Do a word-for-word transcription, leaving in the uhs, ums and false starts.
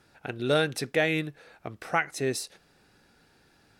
and learn to gain and practice